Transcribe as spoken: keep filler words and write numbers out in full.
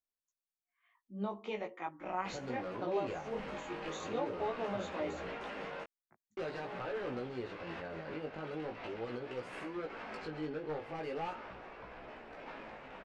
No queda cap rastre de la fortificació o de l'església. 药家传染能力是很强的，因为它能够补，能够撕，甚至能够发力拉。